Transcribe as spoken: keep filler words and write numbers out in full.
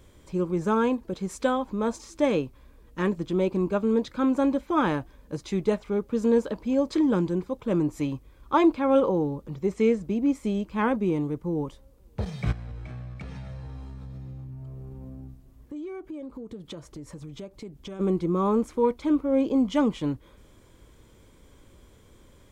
He'll resign, but his staff must stay, and the Jamaican government comes under fire as two death row prisoners appeal to London for clemency. I'm Carol Orr, and this is B B C Caribbean Report. The European Court of Justice has rejected German demands for a temporary injunction